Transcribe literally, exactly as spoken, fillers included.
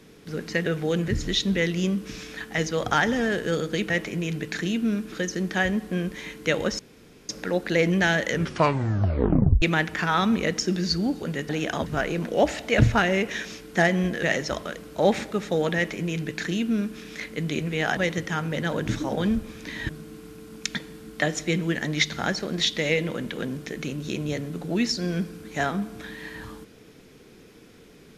Soziale Wohnwissenschaft in Berlin. Also alle äh, in den Betrieben Repräsentanten der Ostblockländer empfangen. Jemand kam ja zu Besuch und das war eben oft der Fall, dann also aufgefordert in den Betrieben, in denen wir gearbeitet haben, Männer und Frauen, dass wir nun an die Straße uns stellen und, und denjenigen begrüßen. Ja.